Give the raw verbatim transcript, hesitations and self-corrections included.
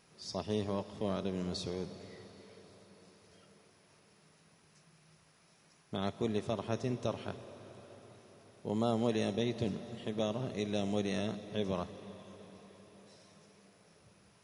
صحيح وقفه على ابن مسعود. مع كل فرحة ترحة، وما ملئ بيت حبارة إلا ملئ عبرة.